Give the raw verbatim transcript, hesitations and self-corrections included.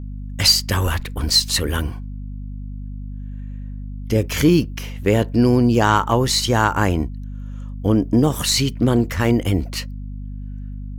Es dauert uns zu lang. Der Krieg währt nun Jahr aus, Jahr ein, und noch sieht man kein End.